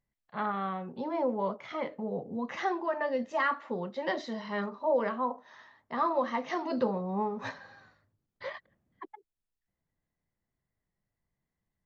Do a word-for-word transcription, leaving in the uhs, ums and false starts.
啊、因为我看我我看过那个家谱，真的是很厚，然后然后我还看不懂。